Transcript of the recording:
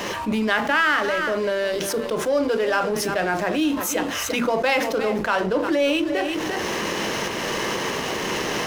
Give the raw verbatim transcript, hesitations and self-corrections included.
di Natale con il sottofondo della musica natalizia ricoperto da un caldo plaid.